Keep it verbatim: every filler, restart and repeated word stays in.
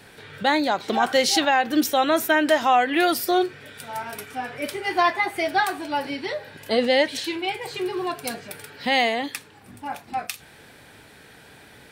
Ben yaktım, ateşi verdim sana, sen de harlıyorsun. Eti de zaten Sevda hazırladıydı. Evet. Pişirmeye de şimdi Murat gelecek. He. Tak tak.